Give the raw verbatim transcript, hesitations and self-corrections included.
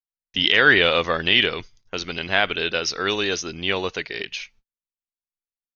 The area of Arnedo has been inhabited as early as the Neolithic age.